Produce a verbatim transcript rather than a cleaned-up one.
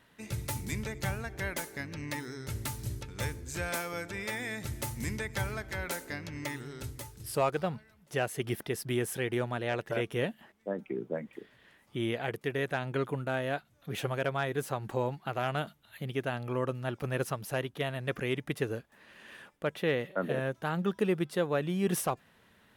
നിന്റെ കള്ളക്കട കണ്ണിൽ ലജ്ജാവതിയേ നിന്റെ കള്ളക്കട കണ്ണിൽ. സ്വാഗതം Jassie gift S B S radio മലയാളത്തിലേക്ക്. Thank you thank you. ഈ അടുത്തിടെ താങ്കൾക്കുണ്ടായ വിഷമകരമായൊരു സംഭവം, അതാണ് എനിക്ക് താങ്കളോടൊന്ന് അല്പനേരം സംസാരിക്കാൻ എന്നെ പ്രേരിപ്പിച്ചത്. പക്ഷേ താങ്കൾക്ക് ലഭിച്ച വലിയൊരു സ